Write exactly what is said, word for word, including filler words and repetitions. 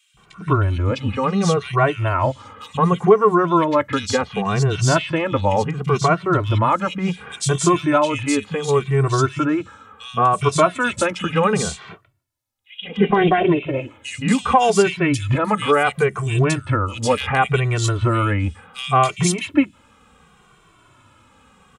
Super into it, and joining us right now on the Cuivre River Electric guest line is Nat Sandoval. He's a professor of demography and sociology at Saint Louis University. Uh, professor, thanks for joining us. Thank you for inviting me today. You call this a demographic winter, what's happening in Missouri. Uh, can you speak